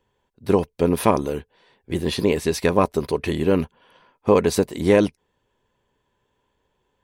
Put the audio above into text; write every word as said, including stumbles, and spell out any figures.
Droppen faller vid den kinesiska vattentortyren hördes ett hjälp